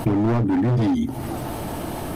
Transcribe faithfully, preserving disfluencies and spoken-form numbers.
aux lois de l'U D I.